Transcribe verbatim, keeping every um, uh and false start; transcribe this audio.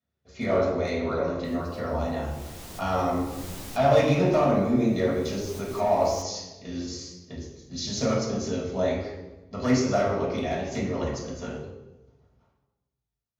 a few hours away where I lived in North Carolina. Um, I like even thought of moving there, but just the cost is it's it's just so expensive. Like the places I were looking at, it seemed really expensive.